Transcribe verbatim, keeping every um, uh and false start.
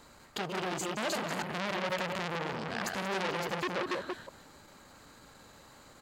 que quiero visitar la primera vez que hago este tipo.